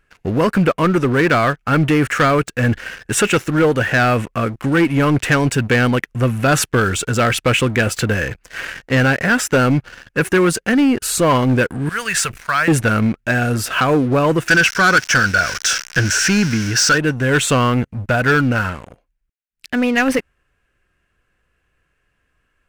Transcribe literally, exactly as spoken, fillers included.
Well, welcome to Under the Radar. I'm Dave Trout, and it's such a thrill to have a great young talented band like the Vespers as our special guest today. And I asked them if there was any song that really surprised them as how well the finished product turned out. And Phoebe cited their song Better Now. I mean, I was